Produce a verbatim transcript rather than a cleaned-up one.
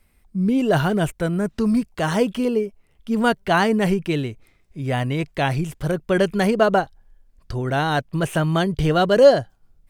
मी लहान असताना तुम्ही काय केले किंवा काय नाही केले याने काहीच फरक पडत नाही बाबा. थोडा आत्मसन्मान ठेवा बरं!